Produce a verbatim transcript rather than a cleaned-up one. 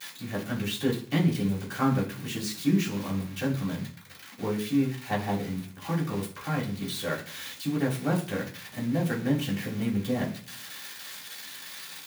you had understood anything of the conduct which is usual among gentlemen, or if you had had any particle of pride in you, sir, you would have left her and never mentioned her name again.